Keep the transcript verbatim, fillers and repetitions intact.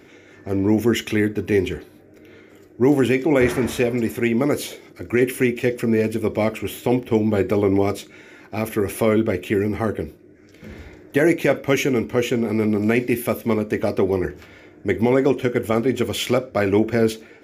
and Rovers cleared the danger. Rovers equalised in seventy-three minutes. A great free kick from the edge of the box was thumped home by Dylan Watts after a foul by Kieran Harkin. Derry kept pushing and pushing, and in the ninety-fifth minute they got the winner. McMonagall took advantage of a slip by Lopez